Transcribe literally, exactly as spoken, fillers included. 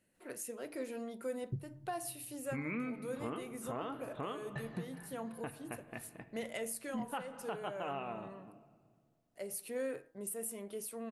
C'est vrai que je ne m'y connais peut-être pas suffisamment pour Hmm, donner hein, d'exemples hein, euh, de pays qui en profitent. Mais est-ce que en fait, hein. euh, est-ce que, mais ça c'est une question